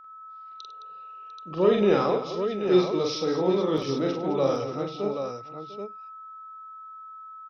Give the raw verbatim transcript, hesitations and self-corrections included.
Roine-Alps és la segona regió més poblada de França.